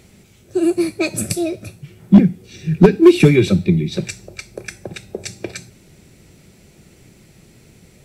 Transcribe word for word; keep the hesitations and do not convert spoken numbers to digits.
That's cute. Yeah. Let me show you something, Lisa.